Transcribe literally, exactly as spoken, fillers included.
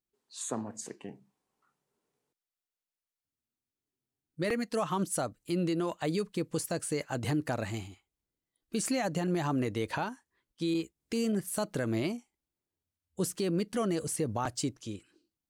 समझ सकें। मेरे मित्रों, हम सब इन दिनों अय्यूब की पुस्तक से अध्ययन कर रहे हैं। पिछले अध्ययन में हमने देखा कि तीन सत्र में उसके मित्रों ने उससे बातचीत की